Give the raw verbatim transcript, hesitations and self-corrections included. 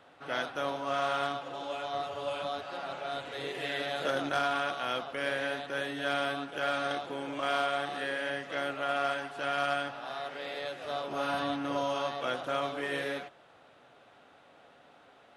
กตวาสนาอเปตยัญจะกุมาเอกราชาวันโนปัทวิ